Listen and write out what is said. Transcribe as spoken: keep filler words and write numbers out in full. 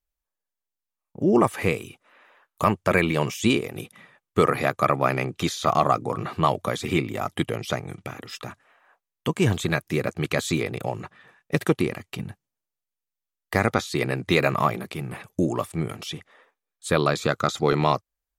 Olaf hei. Kantarelli on sieni. Pörheäkarvainen kissa Aragorn naukaisi hiljaa tytön sängyn päädystä. Tokihan sinä tiedät, mikä sieni on. Etkö tiedäkin? Kärpäsienen tiedän ainakin, Olaf myönsi. Sellaisia kasvoi maat